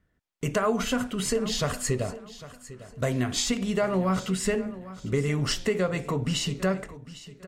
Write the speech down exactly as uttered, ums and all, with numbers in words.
Eta ausartu zen sartzera, baina segidan ohartu zen bere ustegabeko bisitak